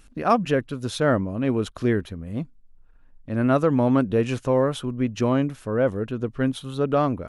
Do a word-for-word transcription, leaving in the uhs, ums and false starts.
The object of the ceremony was clear to me. In another moment Dejothoros would be joined forever to the Prince of Zodonga.